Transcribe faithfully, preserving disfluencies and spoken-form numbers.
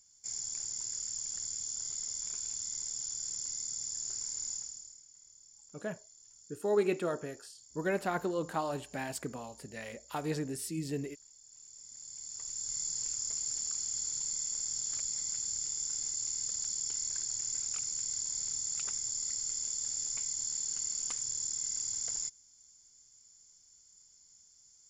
Okay. Before we get to our picks, we're going to talk a little college basketball today. Obviously, the season is